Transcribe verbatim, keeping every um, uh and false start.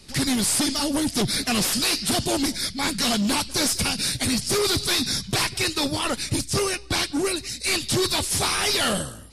Couldn't even see my way through. And a snake jumped on me. My God, not this time. And he threw the thing back in the water. He threw it back really into the fire.